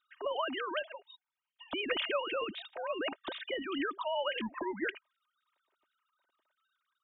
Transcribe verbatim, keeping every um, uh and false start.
See the show notes for a link to schedule your call and improve your